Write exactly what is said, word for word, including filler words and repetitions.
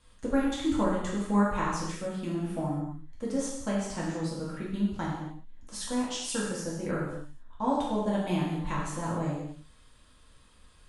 The branch contorted to afford passage for a human form, the displaced tendrils of a creeping plant, the scratched surface of the earth, all told that a man had passed that way.